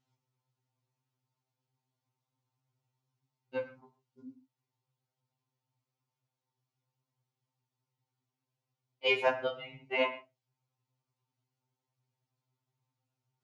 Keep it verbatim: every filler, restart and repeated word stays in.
Esattamente.